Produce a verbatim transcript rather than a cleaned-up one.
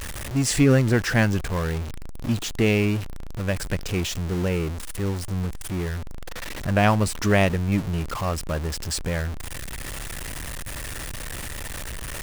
These feelings are transitory. Each day of expectation delayed fills them with fear, and I almost dread a mutiny caused by this despair.